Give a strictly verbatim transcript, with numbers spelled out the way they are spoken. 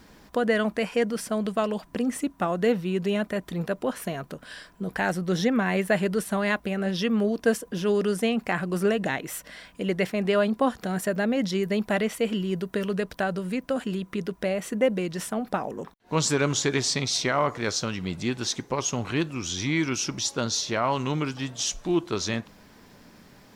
poderão ter redução do valor principal devido em até trinta por cento. No caso dos demais, a redução é apenas de multas, juros e encargos legais. Ele defendeu a importância da medida em parecer lido pelo deputado Vitor Lippe, do P S D B de São Paulo. Consideramos ser essencial a criação de medidas que possam reduzir o substancial número de disputas entre